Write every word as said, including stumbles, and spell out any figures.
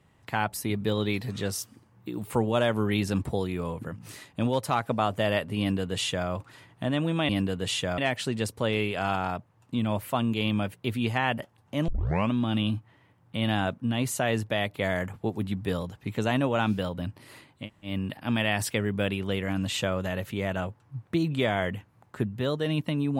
cops the ability to just, for whatever reason, pull you over. And we'll talk about that at the end of the show. And then we might end of the show actually just play, uh, you know, a fun game of if you had a lot of money in a nice sized backyard, what would you build? Because I know what I'm building. And I might ask everybody later on the show that if you had a big yard, could build anything you